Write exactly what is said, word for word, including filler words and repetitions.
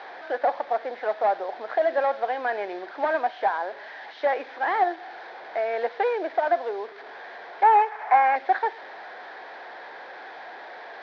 לתוך הפרטים של אותו הדוח, מתחיל לגלות דברים מעניינים, כמו למשל, שישראל, לפי משרד הבריאות, צריך